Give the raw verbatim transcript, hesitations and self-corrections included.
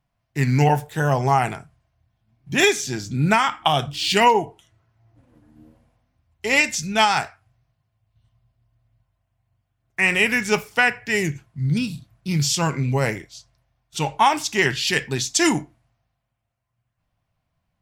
in North Carolina. This is not a joke. It's not. And it is affecting me in certain ways. So I'm scared shitless too.